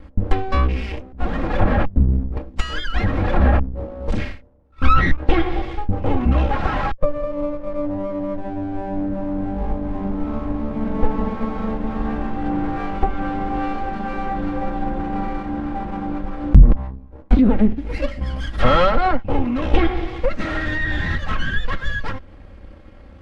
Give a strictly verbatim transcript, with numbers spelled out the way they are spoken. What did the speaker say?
Huh? Oh no!